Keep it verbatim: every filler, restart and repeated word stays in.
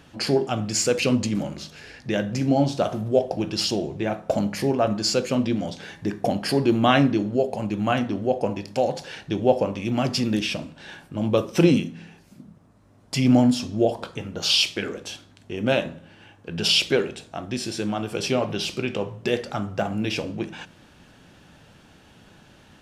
Control and deception demons. They are demons that walk with the soul. They are control and deception demons. They control the mind. They walk on the mind. They walk on the thought. They walk on the imagination. Number three, demons walk in the spirit. Amen. The spirit. And this is a manifestation of the spirit of death and damnation. We,